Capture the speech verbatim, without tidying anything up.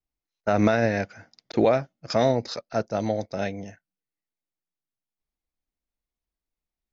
Ta mère, toi, rentre à ta montagne.